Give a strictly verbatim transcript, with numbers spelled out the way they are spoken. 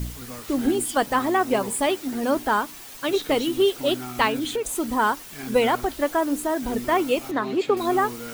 तुम्ही स्वतःला व्यावसायिक म्हणवता आणि तरीही एक टाइमशीट सुद्धा वेळापत्रकानुसार भरता येत नाही तुम्हाला.